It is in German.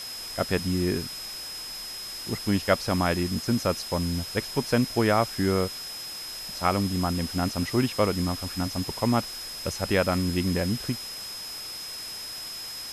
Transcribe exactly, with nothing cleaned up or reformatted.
gab ja die, ursprünglich gab es ja mal den Zinssatz von sechs Prozent pro Jahr für Zahlungen, die man dem Finanzamt schuldig war oder die man vom Finanzamt bekommen hat. Das hat ja dann wegen der Niedrig